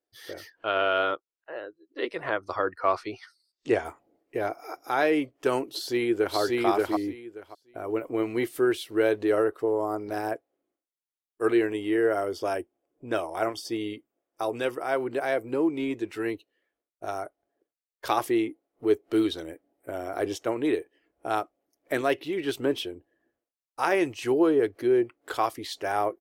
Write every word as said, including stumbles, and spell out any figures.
Yeah. Uh, they can have the hard coffee. Yeah. Yeah. I don't see the hard see coffee. The, uh, when, when we first read the article on that earlier in the year, I was like, no, I don't see, I'll never, I would, I have no need to drink, uh, coffee with booze in it. Uh, I just don't need it. Uh, and like you just mentioned, I enjoy a good coffee stout